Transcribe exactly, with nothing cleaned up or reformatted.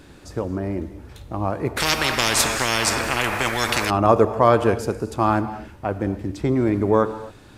Hill, Maine. Uh, it caught me by surprise. I've been working on other projects at the time. I've been continuing to work